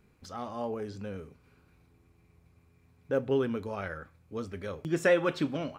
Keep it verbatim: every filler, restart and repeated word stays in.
I always knew that Bully Maguire was the GOAT. You can say what you want.